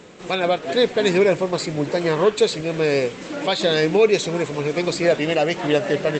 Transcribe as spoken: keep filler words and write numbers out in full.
Van a haber tres planes de obra en forma simultánea en Rocha, si no me falla la memoria, según la información que tengo, si era la primera vez que hubiera tres planes